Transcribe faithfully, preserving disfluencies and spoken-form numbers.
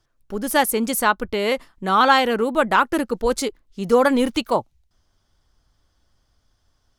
புதுசா செஞ்சு சாப்பிட்டு நாலாயிரம் ரூபா டாக்டருக்கு போச்சு, இதோட நிறுத்திக்கோ.